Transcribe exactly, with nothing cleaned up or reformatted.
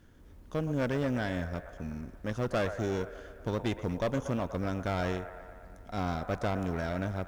ก้อนเนื้อได้ยังไงครับผมไม่เข้าใจคือปกติผมก็เป็นคนออกกำลังกายประจำอยู่แล้วนะครับ